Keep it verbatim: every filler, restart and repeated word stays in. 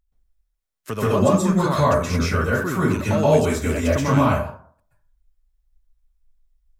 For the, For the ones, ones who work hard to ensure their crew can always go the extra mile.